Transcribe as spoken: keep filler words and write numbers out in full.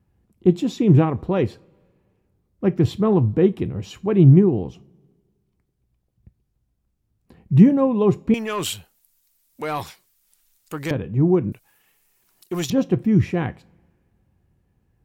It just seems out of place, like the smell of bacon or sweaty mules. Do you know Los Pinos? Well, forget it. You wouldn't. It was just a few shacks.